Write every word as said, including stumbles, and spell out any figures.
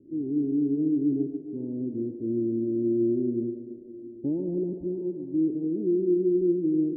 ومن الصادقين. قالت رب